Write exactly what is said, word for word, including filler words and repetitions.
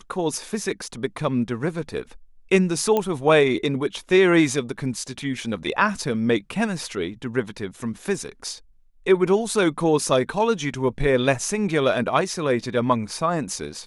cause physics to become derivative, in the sort of way in which theories of the constitution of the atom make chemistry derivative from physics. It would also cause psychology to appear less singular and isolated among sciences,